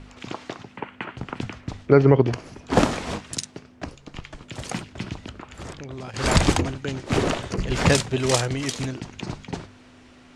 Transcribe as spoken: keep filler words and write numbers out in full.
لازم اخده. والله العظيم البنك الكذب الوهمي ابن ال...